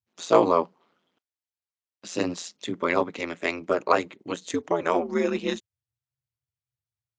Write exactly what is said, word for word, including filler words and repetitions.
Solo since two point oh became a thing, but, like, was two point oh really his